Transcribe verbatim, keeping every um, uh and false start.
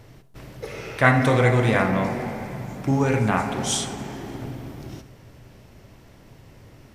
Canto gregoriano, Puer Natus.